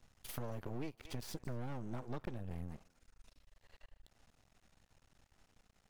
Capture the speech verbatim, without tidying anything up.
for like a week, just sitting around, not looking at anything.